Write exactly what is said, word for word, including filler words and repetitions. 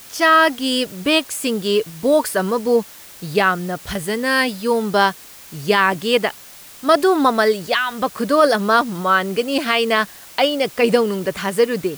ꯆꯥꯒꯤ ꯕꯦꯒꯁꯤꯡꯒꯤ ꯕꯣꯛꯁ ꯑꯃꯕꯨ ꯌꯥꯝꯅ ꯐꯖꯅ ꯌꯣꯝꯕ ꯌꯥꯒꯦꯗ ꯃꯗꯨ ꯃꯃꯜ ꯌꯥꯝꯕ ꯈꯨꯗꯣꯜ ꯑꯃ ꯃꯥꯟꯒꯅꯤ ꯍꯥꯏꯅ ꯑꯩꯅ ꯀꯩꯗꯧꯅꯨꯡꯗ ꯊꯥꯖꯔꯨꯗꯦ꯫